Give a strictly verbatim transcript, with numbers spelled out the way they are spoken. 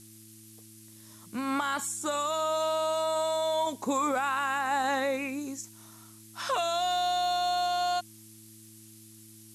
My soul cries, oh.